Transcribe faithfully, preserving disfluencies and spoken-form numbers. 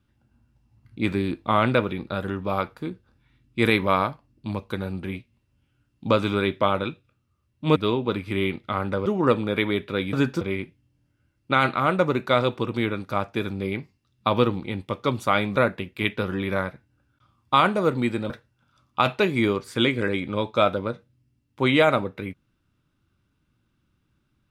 இது ஆண்டவரின் அருள்வாக்கு. இறைவா உமக்கு நன்றி. பதிலுரை பாடல். உமதோ வருகிறேன் ஆண்டவர் உளம் நிறைவேற்ற இது. நான் ஆண்டவருக்காக பொறுமையுடன் காத்திருந்தேன். அவரும் என் பக்கம் சாய்ந்தாட்டை கேட்டருளினார். ஆண்டவர் மீது நர் அத்தகையோர் சிலைகளை நோக்காதவர், பொய்யானவற்றை